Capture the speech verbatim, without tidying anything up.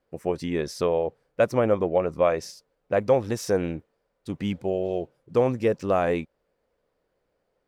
for forty years. So that's my number one advice. Like, don't listen to people. Don't get like